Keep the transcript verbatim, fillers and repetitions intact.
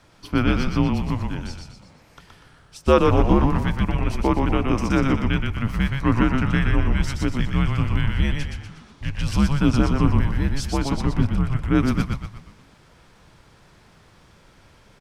Esperanças aos Fluminense. Estado a favor, Prefeitura Municipal de Miranda da Serra, Bonito Prefeito, projeto de lei número cinquenta e dois de dois mil e vinte, de dezoito de dezembro de dois mil e vinte, dispõe sobre a abertura de crédito